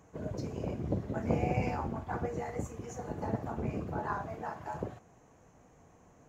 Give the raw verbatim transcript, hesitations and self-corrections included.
પછી મને મોટા ભાઈ જ્યારે સિરિયસ હતા ત્યારે તમે એકવાર આવેલા હતા